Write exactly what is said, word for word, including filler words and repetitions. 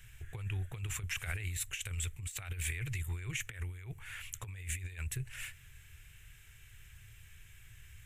quando, quando o foi buscar. É isso que estamos a começar a ver, digo eu, espero eu, como é evidente.